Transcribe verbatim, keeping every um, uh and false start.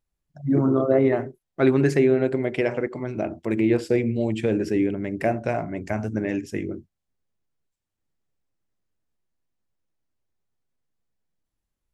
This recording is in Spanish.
Desayuno de allá. ¿Algún desayuno que me quieras recomendar? Porque yo soy mucho del desayuno. Me encanta, me encanta tener el desayuno.